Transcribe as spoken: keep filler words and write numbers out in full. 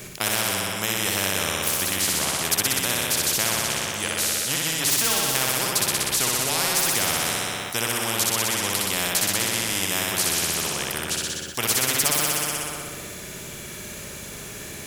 I have maybe ahead of the Houston Rockets, but even then, it's challenging. Yes. You, you still have work to do. So Kawhi is the guy that everyone is going to be looking at to maybe be an acquisition for the Lakers, but it's going to be tougher.